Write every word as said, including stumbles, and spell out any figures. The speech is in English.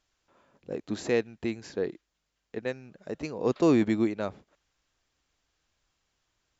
like to send things right and then I think auto will be good enough